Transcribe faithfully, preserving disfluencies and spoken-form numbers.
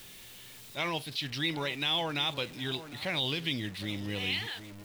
I don't know if it's your dream right now or not, but you're you're kind of living your dream, really. Yeah.